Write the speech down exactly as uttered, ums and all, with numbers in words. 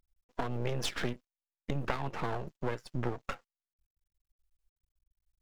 on Main Street in downtown Westbrook.